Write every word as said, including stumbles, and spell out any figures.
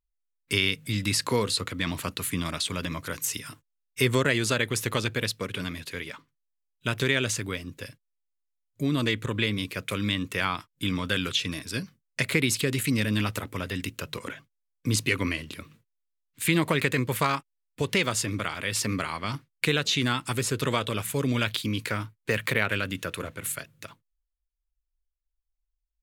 e il discorso che abbiamo fatto finora sulla democrazia. E vorrei usare queste cose per esporre una mia teoria. La teoria è la seguente. Uno dei problemi che attualmente ha il modello cinese è che rischia di finire nella trappola del dittatore. Mi spiego meglio. Fino a qualche tempo fa poteva sembrare, sembrava, che la Cina avesse trovato la formula chimica per creare la dittatura perfetta.